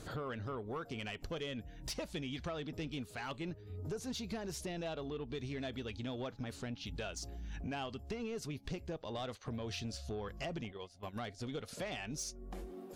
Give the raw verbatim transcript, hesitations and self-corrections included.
her and her working, and I put in Tiffany, you'd probably be thinking, Falcon, doesn't she kind of stand out a little bit here? And I'd be like, you know what, my friend, she does. Now, the thing is, we've picked up a lot of promotions for Ebony Girls, if I'm right. So we go to fans,